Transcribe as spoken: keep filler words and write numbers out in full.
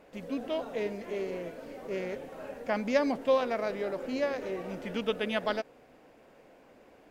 Instituto, en, eh, eh, cambiamos toda la radiología, el instituto tenía palabras.